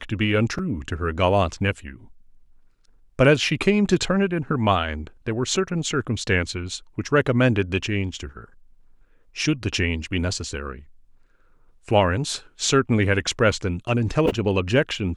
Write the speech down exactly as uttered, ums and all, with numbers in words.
to be untrue to her gallant nephew. But as she came to turn it in her mind, there were certain circumstances which recommended the change to her, should the change be necessary. Florence certainly had expressed an unintelligible objection